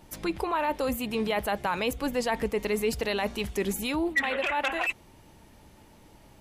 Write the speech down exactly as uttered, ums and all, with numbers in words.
Spui cum arată o zi din viața ta. Mi-ai spus deja că te trezești relativ târziu. Mai departe?